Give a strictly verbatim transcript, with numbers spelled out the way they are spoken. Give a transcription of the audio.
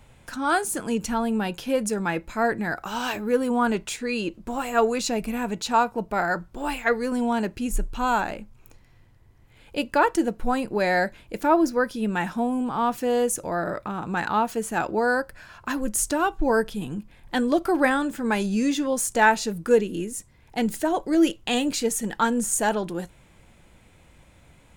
constantly telling my kids or my partner, oh, I really want a treat. Boy, I wish I could have a chocolate bar. Boy, I really want a piece of pie. It got to the point where if I was working in my home office or uh, my office at work, I would stop working and look around for my usual stash of goodies and felt really anxious and unsettled with it.